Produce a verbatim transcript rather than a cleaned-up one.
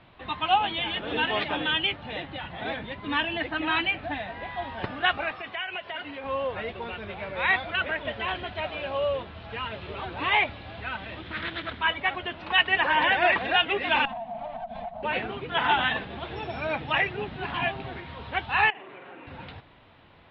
पकड़ो, ये ये तुम्हारे लिए सम्मानित है, ये तुम्हारे लिए सम्मानित है। पूरा भ्रष्टाचार मचा दिए हो, पूरा भ्रष्टाचार मचा दिए हो। क्या है नगर पालिका को जो चूड़ा दे रहा है वही चूड़ा लूट रहा है, वही लूट रहा है, वही लूट रहा है।